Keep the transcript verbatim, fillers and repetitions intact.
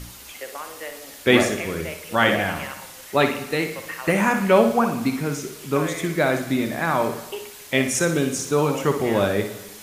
to London. Basically, right now. Out. Like, they they have no one because those two guys being out and Simmons still in triple A.